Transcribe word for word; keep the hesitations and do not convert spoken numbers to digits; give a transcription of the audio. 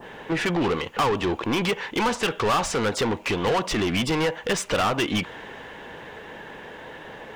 фигурами, аудиокниги и мастер-классы на тему кино, телевидения, эстрады и